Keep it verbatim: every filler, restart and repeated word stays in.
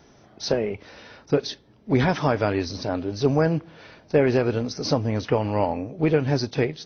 say that we have high values and standards, and when there is evidence that something has gone wrong, we don't hesitate